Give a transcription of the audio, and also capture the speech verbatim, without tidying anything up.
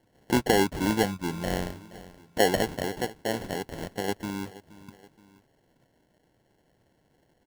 啲句子用完呢，就攞手筆幫手打多啲。